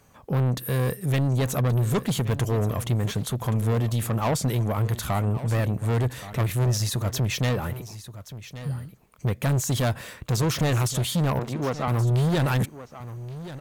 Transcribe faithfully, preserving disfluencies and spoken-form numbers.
Und äh, wenn jetzt aber eine wirkliche Bedrohung auf die Menschen zukommen würde, die von außen irgendwo angetragen werden würde, glaube ich, würden sie sich sogar ziemlich schnell einigen. Ich bin mir ganz sicher, dass so schnell hast du China und die U S A noch nie an einem